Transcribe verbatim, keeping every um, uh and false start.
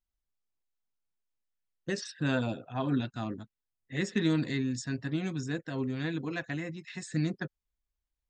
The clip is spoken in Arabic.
تحس آه، هقول لك هقول لك تحس اليون السانتوريني بالذات او اليونان اللي بقول لك عليها دي، تحس ان انت